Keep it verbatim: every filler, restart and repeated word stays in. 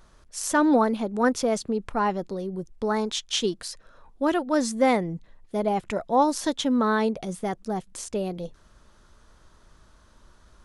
Someone had once asked me privately with blanched cheeks what it was then that after all such a mind as that left standing.